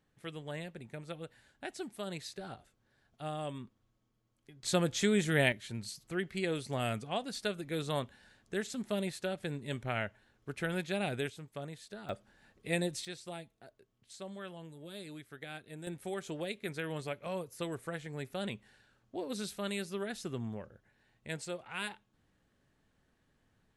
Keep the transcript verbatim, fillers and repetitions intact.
for the lamp, and he comes up with that's some funny stuff. Um, some of Chewie's reactions, three P O's lines, all the stuff that goes on. There's some funny stuff in Empire. Return of the Jedi, there's some funny stuff. And it's just like uh, somewhere along the way we forgot. And then Force Awakens, everyone's like, oh, it's so refreshingly funny. What was as funny as the rest of them were? And so I